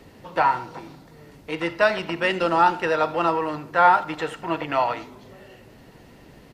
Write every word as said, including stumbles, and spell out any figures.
importanti e i dettagli dipendono anche dalla buona volontà di ciascuno di noi.